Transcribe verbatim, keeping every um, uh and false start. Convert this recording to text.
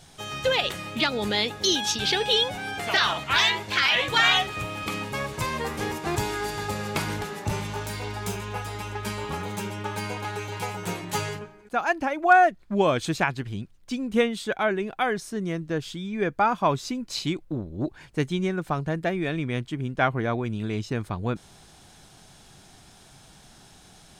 对，让我们一起收听早安台湾。早安台湾，我是夏志平。今天是二零二四年的十一月八号，星期五。在今天的访谈单元里面，志平待会儿要为您连线访问